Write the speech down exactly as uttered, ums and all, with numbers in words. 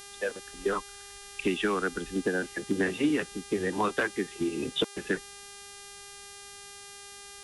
ya me pidió que yo represente a la Argentina allí, así que de modo tal que si yo